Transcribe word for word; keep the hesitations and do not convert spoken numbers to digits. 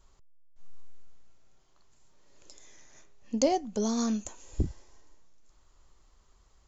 dead blonde